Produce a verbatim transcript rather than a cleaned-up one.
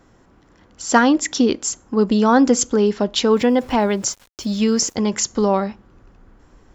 Science kits will be on display for children and parents to use and explore.